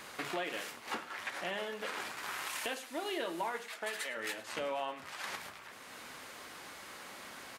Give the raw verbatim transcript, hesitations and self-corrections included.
inflate it. And that's really a large print area, so um,